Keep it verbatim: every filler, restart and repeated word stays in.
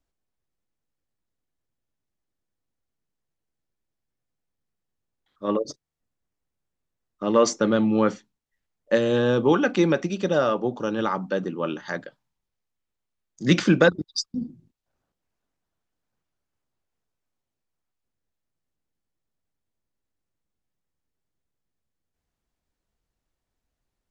خلاص. خلاص تمام موافق. أه بقول لك ايه، ما تيجي كده بكره نلعب بادل ولا حاجه؟ ليك في البادل أصلاً؟